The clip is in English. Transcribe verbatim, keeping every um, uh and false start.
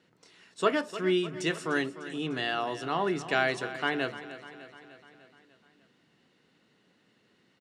So I got three different emails, and all these guys are kind of